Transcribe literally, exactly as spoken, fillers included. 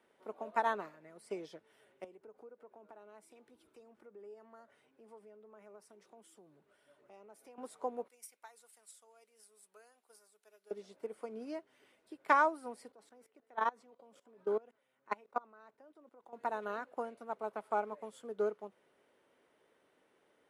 Procon Paraná, né? Ou seja, ele procura o Procon Paraná sempre que tem um problema envolvendo uma relação de consumo. É, nós temos como principais ofensores os bancos, as operadoras de telefonia, que causam situações que trazem o consumidor a reclamar tanto no Procon Paraná quanto na plataforma consumidor ponto com.